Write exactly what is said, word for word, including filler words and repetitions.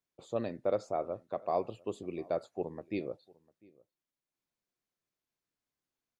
persona interessada cap a altres possibilitats formatives.